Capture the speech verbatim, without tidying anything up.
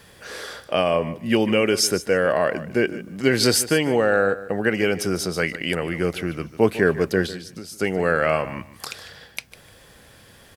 Um, you'll notice that there are th- there's this thing where, and we're going to get into this as I you know we go through the book here, but there's this thing where um,